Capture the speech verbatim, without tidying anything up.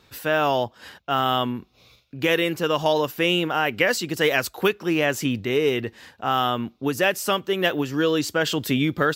Fell um, get into the Hall of Fame, I guess you could say, as quickly as he did. Um, was that something that was really special to you personally?